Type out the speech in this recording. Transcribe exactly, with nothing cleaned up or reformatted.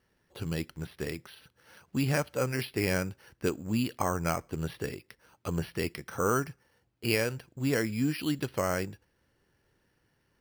to make mistakes, we have to understand that we are not the mistake. A mistake occurred, and we are usually defined